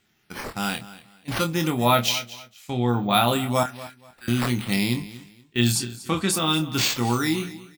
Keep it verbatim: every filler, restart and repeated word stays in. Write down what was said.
at the time. And something to watch for while you watch Citizen Kane is focus on the story